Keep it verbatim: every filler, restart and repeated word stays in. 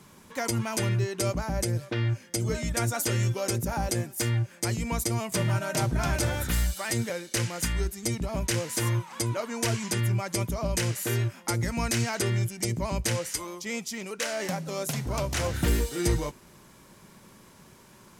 Carry my one day the body. The way you dance, I swear you got a talent. And you must come from another planet. Fine girl, come and see what you don't cost. Loving what you do to my John Thomas. I get money, I don't mean to be pompous. Chin chin, no day, I toss the pop up.